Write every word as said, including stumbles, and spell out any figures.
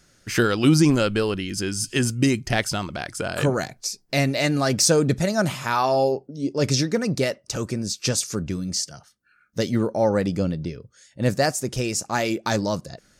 Sure, losing the abilities is is big text on the backside. Correct. And and like so depending on how you, like cuz you're going to get tokens just for doing stuff that you're already going to do. And if that's the case, I I love that.